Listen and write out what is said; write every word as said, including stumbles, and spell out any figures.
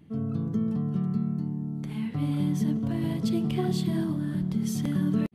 There is a bird in Cassia, what is silver.